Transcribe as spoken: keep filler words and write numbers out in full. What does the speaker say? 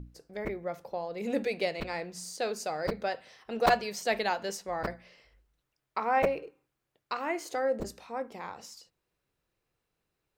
very rough quality in the beginning. I'm so sorry, but I'm glad that you've stuck it out this far. I I started this podcast